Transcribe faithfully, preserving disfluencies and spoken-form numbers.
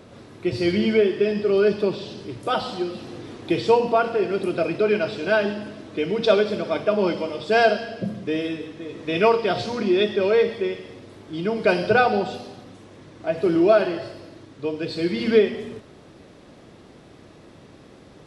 que se vive dentro de estos espacios que son parte de nuestro territorio nacional, que muchas veces nos jactamos de conocer de, de, de norte a sur y de este a oeste, y nunca entramos a estos lugares donde se vive